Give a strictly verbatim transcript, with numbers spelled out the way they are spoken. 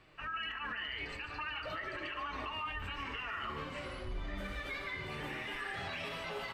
Hooray, hooray! Step right up, ladies and gentlemen, boys and girls.